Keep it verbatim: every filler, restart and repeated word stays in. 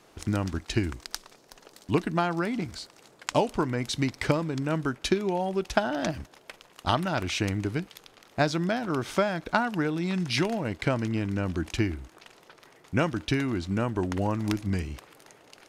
Number two. Look at my ratings. Oprah makes me come in number two all the time. I'm not ashamed of it. As a matter of fact, I really enjoy coming in number two. Number two is number one with me.